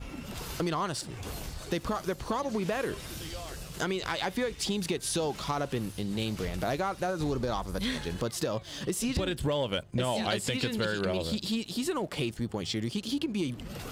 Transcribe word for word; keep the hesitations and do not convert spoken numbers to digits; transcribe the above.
I mean, honestly, they pro they're probably better. I mean, I, I feel like teams get so caught up in, in name brand, but I got that is a little bit off of a tangent, but still. But it's relevant. No, I think it's very relevant. He, he, he's an okay three-point shooter. He, he can be